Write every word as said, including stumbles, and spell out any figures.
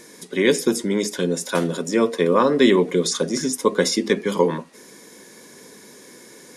Приветствовать министра иностранных дел Таиланда и его превосходительство Кассита Перома.